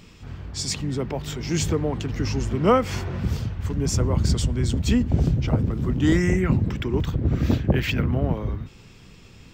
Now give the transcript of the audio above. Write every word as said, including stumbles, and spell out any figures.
C'est ce qui nous apporte justement quelque chose de neuf. Il faut bien savoir que ce sont des outils. J'arrête pas de vous le dire, plutôt l'autre. Et finalement... Euh